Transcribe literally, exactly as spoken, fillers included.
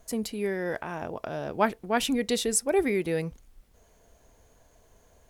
to your uh, uh, wash- washing your dishes, whatever you're doing.